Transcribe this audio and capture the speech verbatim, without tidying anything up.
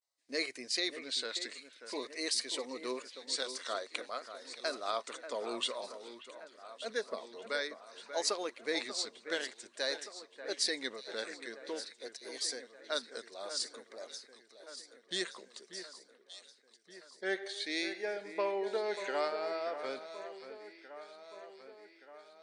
negentien zevenenzestig voor het eerst gezongen door Seth Reikema en later talloze anderen. En ditmaal door mij, al zal ik wegens de beperkte tijd het zingen beperken tot het eerste en het laatste couplet. Hier komt het. Ik zie een bodem graven.